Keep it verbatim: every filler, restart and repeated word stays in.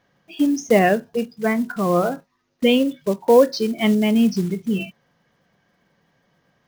himself with Vancouver, playing for coaching and managing the team.